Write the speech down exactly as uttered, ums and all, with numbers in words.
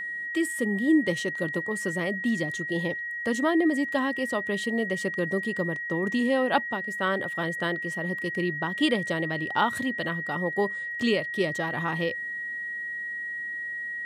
तीस संगीन दहशतगर्दों को सजाएं दी जा चुकी हैं। तर्जुमान ने मजीद कहा कि इस ऑपरेशन ने दहशतगर्दों की कमर तोड़ दी है और अब पाकिस्तान अफगानिस्तान की सरहद के करीब बाकी रह जाने वाली आखिरी पनाहगाहों को क्लियर किया जा रहा है।